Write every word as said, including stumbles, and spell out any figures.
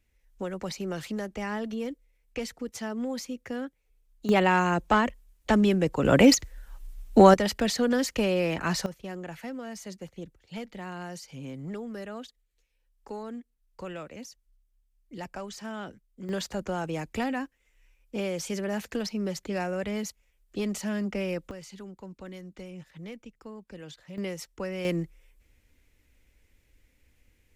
Bueno, pues imagínate a alguien que escucha música y a la par también ve colores. O otras personas que asocian grafemas, es decir, letras, eh, números, con colores. La causa no está todavía clara. Eh, si es verdad que los investigadores piensan que puede ser un componente genético, que los genes pueden